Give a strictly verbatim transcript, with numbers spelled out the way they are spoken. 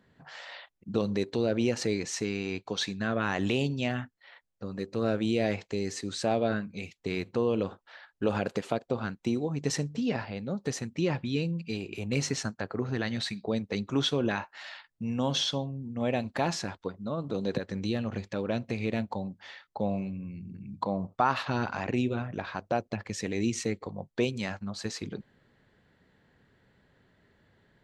donde todavía se, se cocinaba a leña, donde todavía este, se usaban este, todos los, los artefactos antiguos y te sentías, eh, ¿no? Te sentías bien eh, en ese Santa Cruz del año cincuenta. Incluso las no son, no eran casas, pues, ¿no? Donde te atendían los restaurantes eran con, con, con paja arriba, las jatatas que se le dice como peñas, no sé si lo